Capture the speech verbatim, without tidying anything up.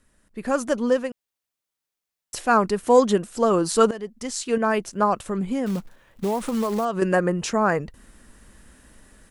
because that living fount effulgent flows, so that it disunites not from him, nor from the love in them enshrined.